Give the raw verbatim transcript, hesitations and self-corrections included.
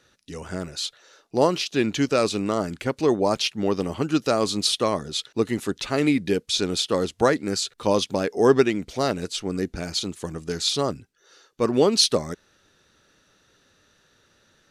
Johannes. Launched in two thousand nine, Kepler watched more than one hundred thousand stars, looking for tiny dips in a star's brightness caused by orbiting planets when they pass in front of their sun. But one star,